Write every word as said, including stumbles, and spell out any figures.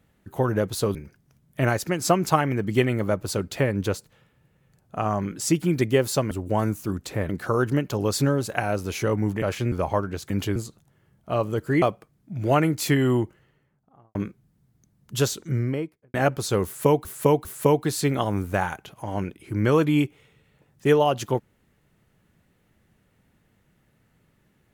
recorded episode. And I spent some time in the beginning of episode ten just um, seeking to give some one through ten encouragement to listeners as the show moved into the harder discussions of the Creed, up, wanting to um, just make an episode folk, folk, focusing on that, on humility, theological